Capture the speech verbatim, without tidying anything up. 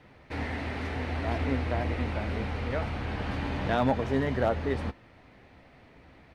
Kain, kain, kain. Yun. Namo kasi na gratis.